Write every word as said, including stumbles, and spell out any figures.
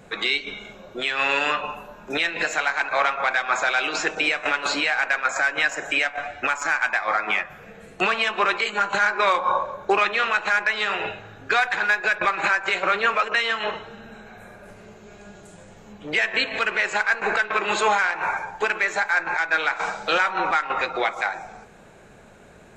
Jadi nyo nyen kesalahan orang pada masa lalu, setiap manusia ada masanya, setiap masa ada orangnya. Monya borojek mata gop, uronyo mata dayong, god hanagat bangsa Aceh ronyo bagdayong. Jadi perbezaan bukan permusuhan, perbezaan adalah lambang kekuatan.